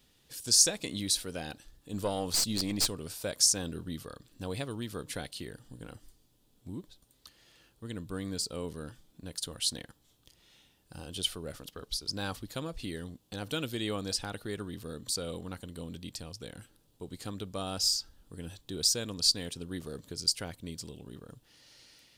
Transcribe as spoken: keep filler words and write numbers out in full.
If the second use for that involves using any sort of effect, send, or reverb. Now we have a reverb track here. We're gonna, whoops, we're gonna bring this over next to our snare, uh, just for reference purposes. Now if we come up here, and I've done a video on this, how to create a reverb, so we're not gonna go into details there. But we come to bus, we're gonna do a send on the snare to the reverb because this track needs a little reverb.